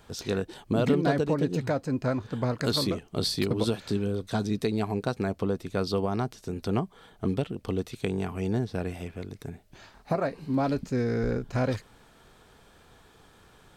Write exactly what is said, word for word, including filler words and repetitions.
ግን ናይ ፖለቲካ ትንታን ክትበሃል ከሰለ እሺ ብዙሕ ጋዜጠኛ ሆንካስ ናይ ፖለቲካ ዘባናት ትንትኖ እንበር ፖለቲከኛ ሆይነ ሰሪሕ አይፈልጥኒ ሕራይ ማለት ታሪክ